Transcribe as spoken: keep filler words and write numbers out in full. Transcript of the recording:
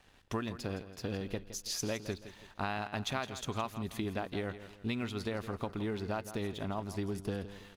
brilliant to, to get selected. Uh, and Chad just took off in midfield that year. Lingers was there for a couple of years at that stage, and obviously was the